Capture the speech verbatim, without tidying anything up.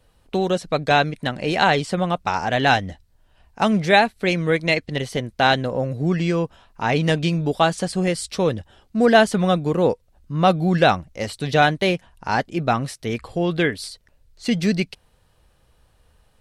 turo sa paggamit ng A I sa mga paaralan. Ang draft framework na ipinresenta noong Hulyo ay naging bukas sa suhestyon mula sa mga guro, magulang, estudyante at ibang stakeholders. Si Judy